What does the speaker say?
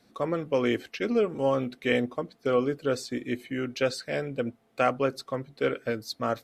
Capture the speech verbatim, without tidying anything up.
Common belief: children won't gain computer literacy if you just hand them tablets, computer and smartphones.